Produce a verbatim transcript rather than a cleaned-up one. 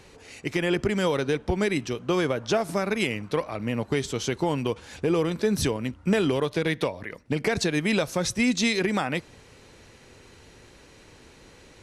e che nelle prime ore del pomeriggio doveva già far rientro, almeno questo secondo le loro intenzioni, nel loro territorio. Nel carcere di Villa Fastigi rimane